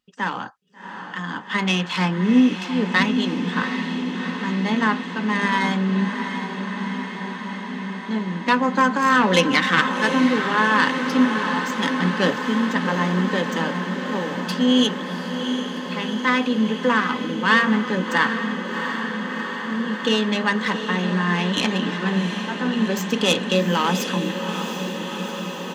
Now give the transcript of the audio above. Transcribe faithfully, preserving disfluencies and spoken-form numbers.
แต่ว่า อ่า ภายในแท้งที่อยู่ใต้ดินค่ะ มันได้รับประมาณ หนึ่งเก้าเก้าเก้าเก้า อะไรอย่างเงี้ยค่ะ ก็ต้องดูว่าที่มัน loss เนี่ย มันเกิดขึ้นจากอะไร มันเกิดจากโผล่ที่แท้งใต้ดินหรือเปล่า หรือว่ามันเกิดจาก มันมีเกณฑ์ในวันถัดไปไหม อะไรอย่างเงี้ย มันก็ต้อง investigate gain loss ของ